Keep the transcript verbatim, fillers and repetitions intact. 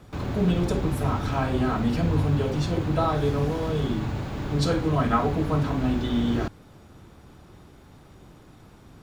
กูไม่รู้จะปรึกษาใครอ่ะมีแค่มึงคนเดียวที่ช่วยกูได้เลยนะเว้ยมึงช่วยกูหน่อยนะว่ากูควรทำไงดีอ่ะ